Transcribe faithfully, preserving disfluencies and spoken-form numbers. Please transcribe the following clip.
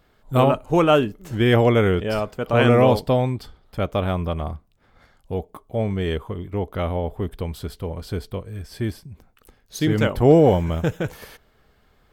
Hålla, ja, hålla ut. Vi håller ut. Ja, håller händer. avstånd, tvättar händerna. Och om vi sjuk, råkar ha sjukdomssymptom symptom,